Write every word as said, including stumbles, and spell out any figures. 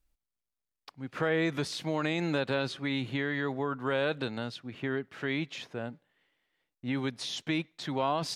We pray this morning that as we hear your word read and as we hear it preached, that you would speak to us